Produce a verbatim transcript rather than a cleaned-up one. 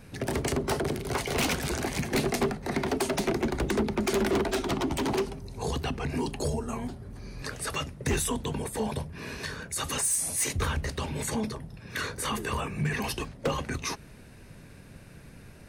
Retape un autre gros lin. Ça va descendre dans mon ventre. Ça va s'hydrater dans mon ventre. Ça va faire un mélange de barbecue.